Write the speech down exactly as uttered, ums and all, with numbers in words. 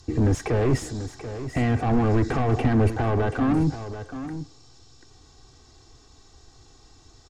in this case. In this case. And if I want to recall the camera's power back on, power back on.